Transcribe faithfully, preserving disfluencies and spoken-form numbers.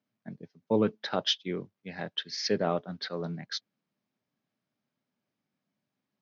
And if a bullet touched you, you had to sit out until the next.